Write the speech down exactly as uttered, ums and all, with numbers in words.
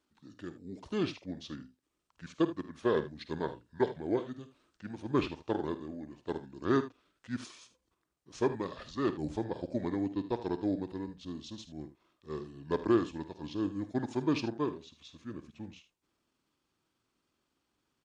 وقتاش تكون سيد؟ كيف تبدا بالفعل مجتمع لحمه واحده، كي ما فماش الخطر هذا هو اللي اختار الارهاب، كيف فما احزاب او فما حكومه لو تقرا تو مثلا اسمه لابريس ولا تقرا يقول لك فماش ربان في السفينه في تونس.